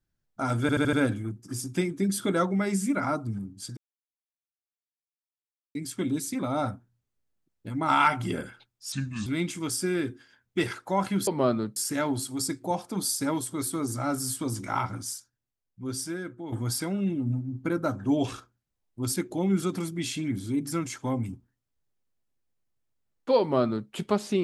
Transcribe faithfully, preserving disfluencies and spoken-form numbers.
Ah, ve- velho, você tem, tem que escolher algo mais irado, mano. Você tem que escolher, sei lá, é uma águia. Simplesmente você percorre os Pô, mano, céus, você corta os céus com as suas asas e suas garras. Você, pô, você é um, um predador. Você come os outros bichinhos, eles não te comem. pô, mano, tipo assim.